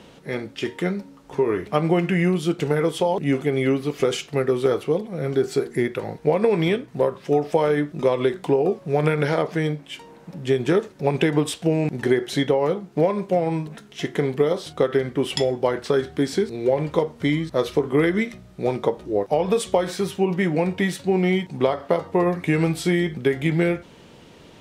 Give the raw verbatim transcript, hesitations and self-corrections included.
and chicken curry. I'm going to use the tomato sauce. You can use the fresh tomatoes as well, and it's a eight ounce. One onion, about four five garlic clove, one and a half inch ginger, one tablespoon grapeseed oil, one pound chicken breast cut into small bite-sized pieces, one cup peas. As for gravy, one cup water. All the spices will be one teaspoon each: black pepper, cumin seed, degi mirch,